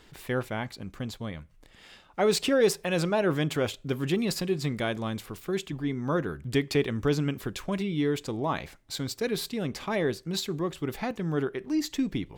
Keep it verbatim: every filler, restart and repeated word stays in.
Fairfax, and Prince William. I was curious, and as a matter of interest, the Virginia Sentencing Guidelines for first-degree murder dictate imprisonment for twenty years to life, so instead of stealing tires, Mister Brooks would have had to murder at least two people.